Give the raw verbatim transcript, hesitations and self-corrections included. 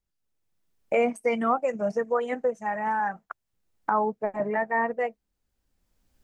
Este, no, que entonces voy a empezar a, a buscar la carta